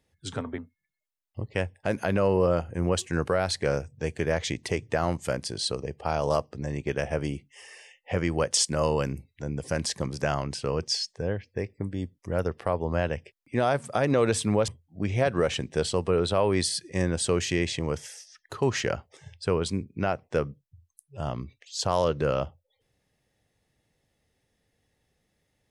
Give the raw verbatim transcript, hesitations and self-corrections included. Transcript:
is going to be. Okay. I, I know uh, in western Nebraska, they could actually take down fences. So they pile up and then you get a heavy, heavy wet snow and then the fence comes down. So it's there. They can be rather problematic. You know, I've I noticed in West, we had Russian thistle, but it was always in association with kochia. So it was not the um, solid uh,